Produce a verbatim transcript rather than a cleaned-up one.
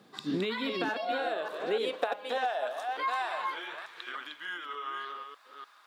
N'ayez pas peur, n'ayez pas peur.